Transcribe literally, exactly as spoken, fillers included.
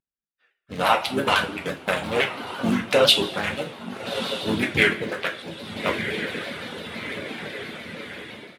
रात में बाहर निकलता है, उल्टा सोता है, वो भी पेड़ पे लटक के।